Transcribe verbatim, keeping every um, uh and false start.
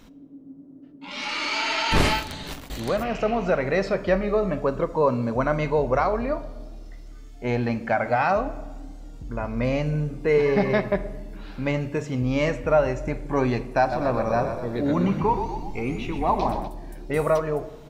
Y bueno, ya estamos de regreso aquí, amigos. Me encuentro con mi buen amigo Braulio, el encargado, la mente mente siniestra de este proyectazo, la verdad, único en Chihuahua. Oye, Braulio,